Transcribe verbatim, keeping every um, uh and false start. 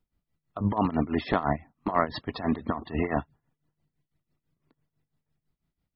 Abominably shy, Morris pretended not to hear.